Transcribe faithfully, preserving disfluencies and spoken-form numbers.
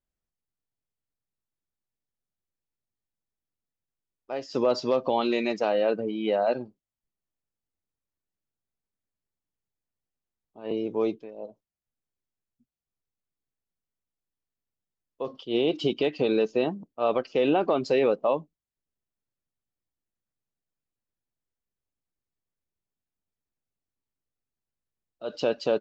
भाई सुबह सुबह कौन लेने जाए यार भाई यार। भाई वही तो यार। ओके ठीक है खेल लेते हैं, बट खेलना कौन सा ये बताओ। अच्छा अच्छा।